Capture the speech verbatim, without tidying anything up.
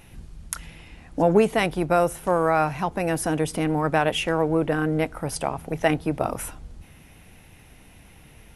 Well, we thank you both for uh, helping us understand more about it. Cheryl Wu Dunn, Nick Kristof, we thank you both.